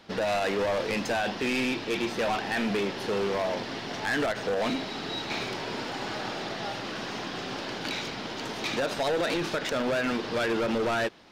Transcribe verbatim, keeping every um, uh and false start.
the your entire three eighty-seven M B to your Android phone. Just follow the instruction when where is the mobile